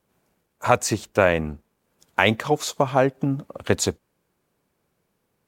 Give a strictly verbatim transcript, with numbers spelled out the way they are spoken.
Hat sich dein Einkaufsverhalten, Rezept